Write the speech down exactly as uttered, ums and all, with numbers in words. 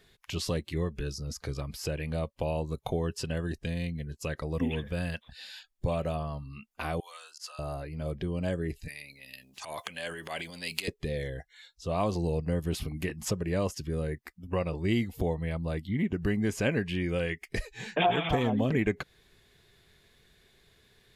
just like your business, because I'm setting up all the courts and everything, and it's like a little yeah. event. But um, I was, uh, you know, doing everything and talking to everybody when they get there. So I was a little nervous when getting somebody else to be like, run a league for me. I'm like, you need to bring this energy. Like, they're paying money to